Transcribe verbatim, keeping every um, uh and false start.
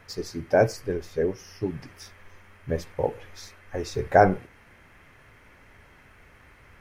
necessitats dels seus súbdits més pobres, aixecant